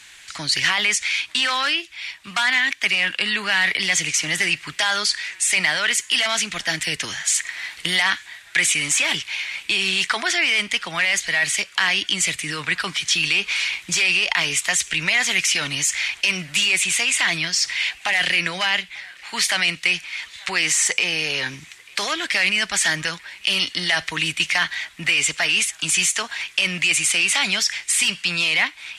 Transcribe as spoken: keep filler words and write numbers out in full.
concejales, y hoy van a tener lugar las elecciones de diputados, senadores y la más importante de todas, la presidencial. Y como es evidente, como era de esperarse, hay incertidumbre con que Chile llegue a estas primeras elecciones en dieciséis años para renovar justamente pues eh, todo lo que ha venido pasando en la política de ese país, insisto, en dieciséis años sin Piñera